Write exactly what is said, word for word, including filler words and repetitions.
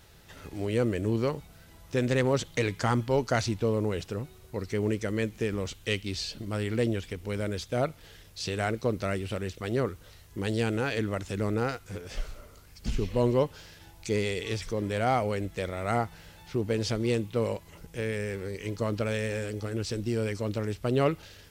muy a menudo tendremos el campo casi todo nuestro, porque únicamente los X madrileños que puedan estar serán contrarios al español. Mañana el Barcelona, eh, supongo que esconderá o enterrará su pensamiento eh, en, contra de, en el sentido de contra el español,